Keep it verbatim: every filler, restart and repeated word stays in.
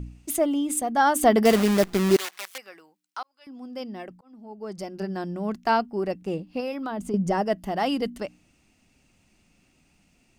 ಪೊಲೀಸಲ್ಲಿ ಸದಾ ಸಡಗರದಿಂದ ತುಂಬಿರೋ ಕೆಫೆಗಳು ಅವುಗಳ್ ಮುಂದೆ ನಡ್ಕೊಂಡ್ ಹೋಗೋ ಜನ್ರನ್ನ ನೋಡ್ತಾ ಕೂರಕ್ಕೆ ಹೇಳ್ಮಾಡ್ಸಿದ್ ಜಾಗದ್ ಥರ ಇರತ್ವೆ.